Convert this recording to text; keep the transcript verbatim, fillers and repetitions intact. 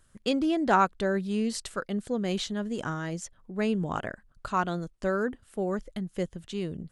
Indian doctor used for inflammation of the eyes rainwater, caught on the third, fourth, and fifth of June.